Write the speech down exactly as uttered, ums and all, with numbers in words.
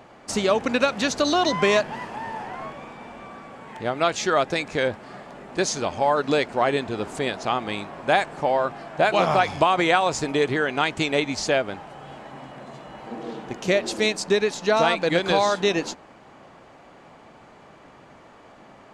He opened it up just a little bit. Yeah, I'm not sure. I think uh, this is a hard lick right into the fence. I mean, that car, that wow. looked like Bobby Allison did here in nineteen eighty-seven. The catch fence did its job, Thank and goodness. the car did its